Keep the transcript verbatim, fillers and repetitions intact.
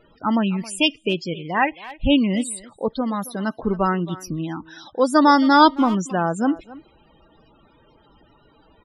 Ama yüksek beceriler henüz otomasyona kurban gitmiyor. O zaman ne yapmamız lazım?